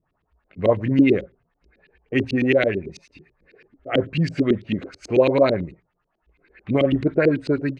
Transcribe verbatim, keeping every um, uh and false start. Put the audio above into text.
вовне эти реальности, описывать их словами. Но они пытаются это